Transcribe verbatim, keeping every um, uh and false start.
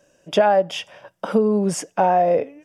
judge whose uh,